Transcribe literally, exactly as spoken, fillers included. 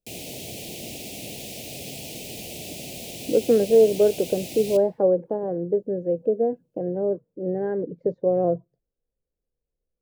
بُص أنا زيك برضه كان في هواية حوّلتها لbusiness زي كده، كان اللي هو إن أنا أعمل إكسسوارات.